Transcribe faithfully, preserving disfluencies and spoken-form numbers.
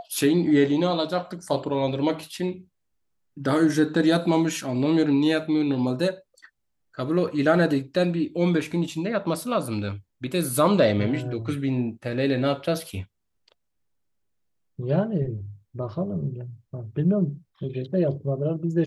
Şeyin üyeliğini alacaktık faturalandırmak için. Daha ücretler yatmamış. Anlamıyorum niye yatmıyor normalde. Kablo ilan edildikten bir on beş gün içinde yatması lazımdı. Bir de zam da yememiş. Ha, dokuz bin T L ile ne yapacağız ki? yani bakalım ya. Ha, bilmiyorum. Ücretle yapmadılar. Biz de